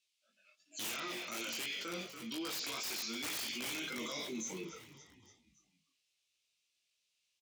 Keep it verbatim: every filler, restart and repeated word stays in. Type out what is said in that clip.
Hi ha, en efecte, dues classes de disciplina que no cal confondre.